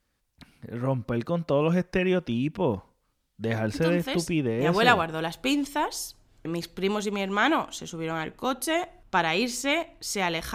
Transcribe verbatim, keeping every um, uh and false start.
Romper con todos los estereotipos. Dejarse Entonces, de estupidez. Mi abuela guardó las pinzas, mis primos y mi hermano se subieron al coche para irse, se alejaron.